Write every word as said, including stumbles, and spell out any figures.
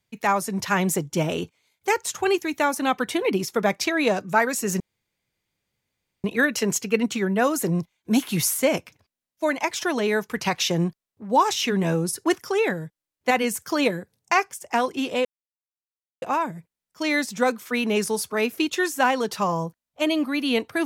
thousand times a day. That's twenty-three thousand opportunities for bacteria, viruses, and irritants to get into your nose and make you sick. For an extra layer of protection, wash your nose with Xlear. That is Xlear, X L E A R. Xlear's drug-free nasal spray features xylitol, an ingredient proven